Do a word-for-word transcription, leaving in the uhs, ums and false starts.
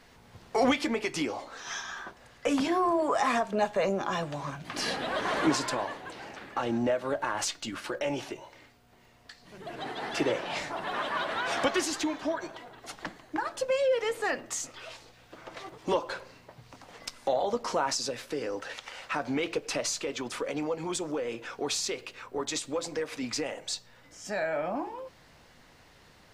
We can make a deal. You have nothing I want. Miss Attal, I never asked you for anything. Today. But this is too important. Not to me, it isn't. Look, all the classes I failed have makeup tests scheduled for anyone who was away or sick or just wasn't there for the exams. So?